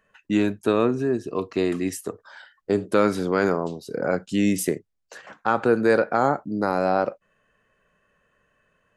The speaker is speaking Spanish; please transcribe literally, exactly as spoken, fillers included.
Y entonces, ok, listo. Entonces, bueno, vamos, aquí dice, aprender a nadar